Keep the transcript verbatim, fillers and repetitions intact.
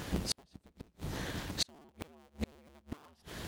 specifically. So, you know, in the past,